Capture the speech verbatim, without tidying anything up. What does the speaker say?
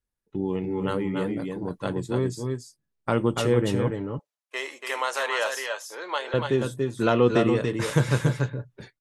tú en una vivienda como tal. Eso es algo chévere, ¿no? ¿Qué, ¿Y qué más harías? Imagínate, imagínate la lotería. La lotería.